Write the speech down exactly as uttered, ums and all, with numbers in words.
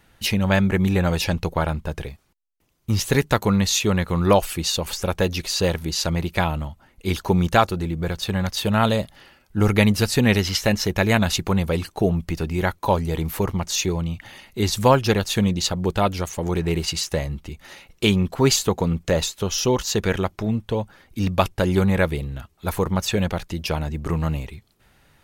dieci novembre millenovecentoquarantatré. In stretta connessione con l'Office of Strategic Service americano e il Comitato di Liberazione Nazionale, l'Organizzazione Resistenza Italiana si poneva il compito di raccogliere informazioni e svolgere azioni di sabotaggio a favore dei resistenti, e in questo contesto sorse per l'appunto il Battaglione Ravenna, la formazione partigiana di Bruno Neri.